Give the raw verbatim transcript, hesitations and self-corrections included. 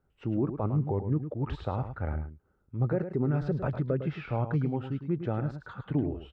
ژور پنن گۄڈنیُک کُٹھ صاف کران مگر تمن آسہٕ بجہِ بجہِ شراکہٕ یمو سۭتۍ مےٚ جانس خطرٕ اوس